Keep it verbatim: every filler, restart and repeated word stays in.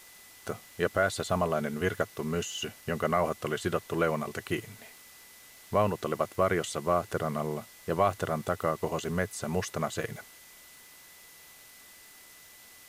ja päässä samanlainen virkattu myssy, jonka nauhat oli sidottu leunalta kiinni. Vaunut olivat varjossa vaahteran alla, ja vaahteran takaa kohosi metsä mustana seinä.